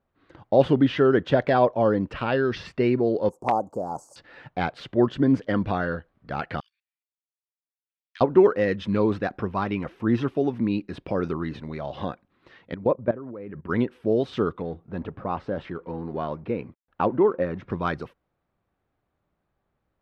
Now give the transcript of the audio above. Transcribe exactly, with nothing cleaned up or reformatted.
Also, be sure to check out our entire stable of podcasts at sportsmans empire dot com. Outdoor Edge knows that providing a freezer full of meat is part of the reason we all hunt. And what better way to bring it full circle than to process your own wild game? Outdoor Edge provides a